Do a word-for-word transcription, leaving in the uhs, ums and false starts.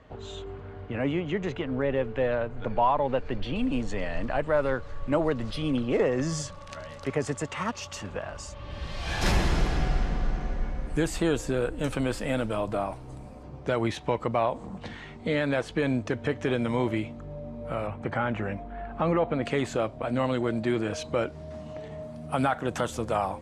You know, you, you're just getting rid of the, the bottle that the genie's in. I'd rather know where the genie is right. because it's attached to this. This here's the infamous Annabelle doll that we spoke about, and that's been depicted in the movie, uh, The Conjuring. I'm gonna open the case up. I normally wouldn't do this, but I'm not gonna touch the doll.